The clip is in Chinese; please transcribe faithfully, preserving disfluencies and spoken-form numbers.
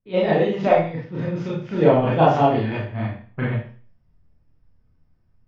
原来的印象是是自由很大差别的，哎，对，